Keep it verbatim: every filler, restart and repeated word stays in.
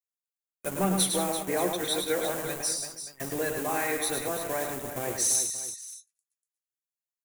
The monks robbed the altars of their ornaments and led lives of unbridled vice.